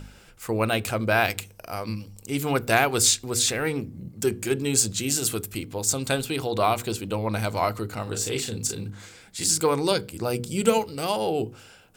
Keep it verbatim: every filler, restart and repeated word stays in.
for when I come back. Um, even with that, with, with sharing the good news of Jesus with people, sometimes we hold off because we don't want to have awkward conversations. And Jesus going, look, like, you don't know